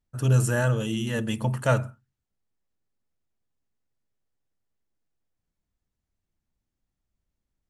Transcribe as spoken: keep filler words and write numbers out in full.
Temperatura zero aí é bem complicado.